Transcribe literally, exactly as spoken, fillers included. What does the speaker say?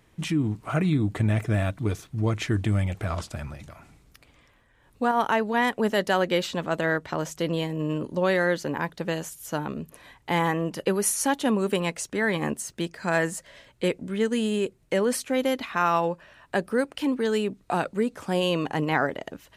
You, how do you connect that with what you're doing at Palestine Legal? Well, I went with a delegation of other Palestinian lawyers and activists, um, and it was such a moving experience because it really illustrated how a group can really uh, reclaim a narrative.